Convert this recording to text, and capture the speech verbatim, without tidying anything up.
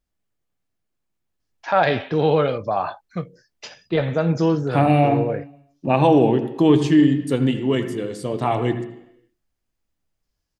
太多了吧？两张桌子很多哎、欸。然后我过去整理位置的时候，他还会